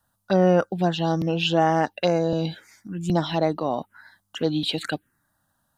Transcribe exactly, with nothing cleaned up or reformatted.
Yy, uważam, że yy, rodzina Harego, czyli ciotka